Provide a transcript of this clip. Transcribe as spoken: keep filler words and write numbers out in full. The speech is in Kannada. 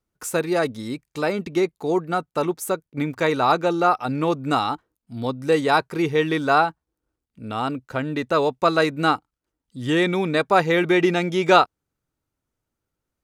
ಸರ್ಯಾಗಿ ಕ್ಲೈಂಟ್ಗೆ ಕೋಡ್ನ ತಲುಪ್ಸಕ್ ನಿಮ್ಕೈಲಾಗಲ್ಲ ಅನ್ನೋದ್ನ ಮೊದ್ಲೇ ಯಾಕ್ರೀ ಹೇಳ್ಲಿಲ್ಲ?! ನಾನ್ ಖಂಡಿತ ಒಪ್ಪಲ್ಲ ಇದ್ನ! ಏನೂ ನೆಪ ಹೇಳ್ಬೇಡಿ ನಂಗೀಗ!